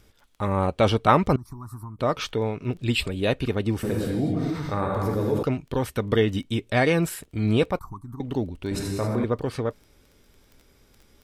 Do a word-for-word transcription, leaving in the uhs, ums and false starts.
А та же Тампа начала сезон так, что ну, лично я переводил статью а, под заголовком «Просто Брэди и Арианс не подходят друг другу». То есть там были вопросы